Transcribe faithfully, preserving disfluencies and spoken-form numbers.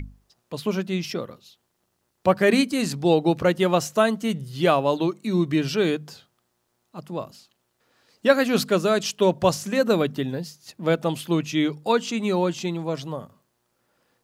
Послушайте еще раз. «Покоритесь Богу, противостаньте дьяволу, и убежит от вас». Я хочу сказать, что последовательность в этом случае очень и очень важна.